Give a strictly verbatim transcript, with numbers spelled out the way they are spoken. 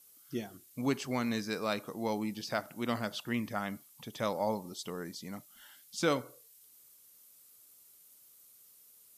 Yeah. Which one is it like, well, we just have to, we don't have screen time to tell all of the stories, you know? So